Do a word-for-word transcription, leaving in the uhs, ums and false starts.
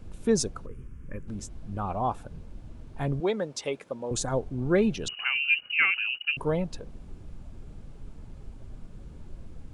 physically, at least not often. And women take the most outrageous for granted.